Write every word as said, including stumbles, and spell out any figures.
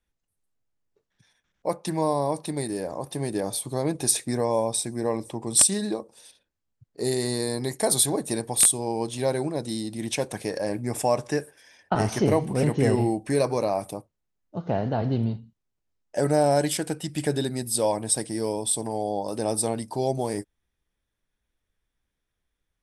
Ottima, ottima idea, ottima idea. Sicuramente seguirò, seguirò il tuo consiglio. E nel caso, se vuoi, te ne posso girare una di, di ricetta che è il mio forte, Ah, e che però è un sì, pochino volentieri. più, più elaborata. Ok, dai, dimmi. È una ricetta tipica delle mie zone, sai che io sono della zona di Como e